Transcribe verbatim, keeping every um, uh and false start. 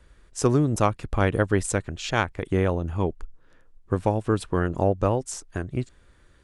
Saloons occupied every second shack at Yale and Hope. Revolvers were in all belts, and each